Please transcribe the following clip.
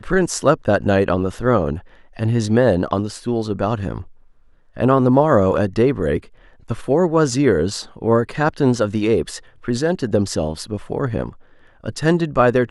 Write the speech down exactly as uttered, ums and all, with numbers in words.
The prince slept that night on the throne, and his men on the stools about him. And on the morrow at daybreak, the four wazirs, or captains of the apes, presented themselves before him, attended by their